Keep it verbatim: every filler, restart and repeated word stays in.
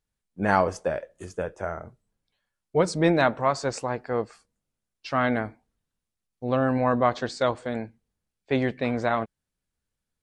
now it's that it's that time. What's been that process like of trying to learn more about yourself and figure things out?